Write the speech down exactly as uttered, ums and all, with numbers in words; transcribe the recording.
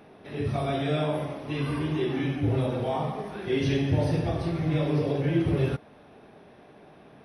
Les travailleurs défilent et luttent pour leurs droits, et j'ai une pensée particulière aujourd'hui pour les